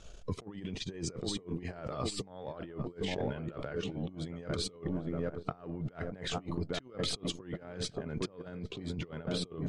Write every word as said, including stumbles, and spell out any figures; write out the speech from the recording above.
Before we get into today's episode, we had a small audio glitch and ended up actually losing the episode. Losing the episode. Uh, we'll be back next week with two episodes for you guys. And until then, please enjoy an episode